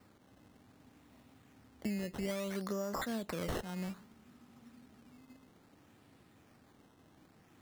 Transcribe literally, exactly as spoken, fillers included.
Нет, я уже голоса этого самого.